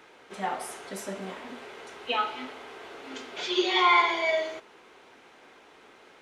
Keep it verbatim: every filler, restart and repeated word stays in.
Details, just looking at him. Bianca. Yes!